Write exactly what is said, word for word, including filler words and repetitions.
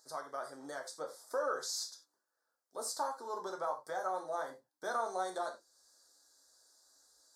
to talk about him next. But first, let's talk a little bit about BetOnline. bet online dot